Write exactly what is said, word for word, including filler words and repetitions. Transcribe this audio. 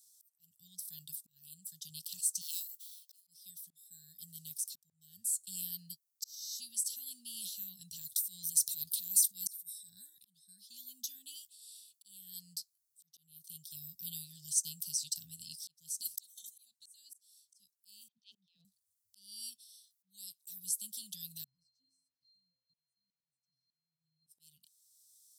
an old friend of mine, Virginia Castillo. You'll hear from her in the next couple months. And she was telling me how impactful this podcast was for her and her healing journey. And Virginia, thank you. I know you're listening because you tell me that you keep listening to all the episodes. So A, thank you. B, what I was thinking during that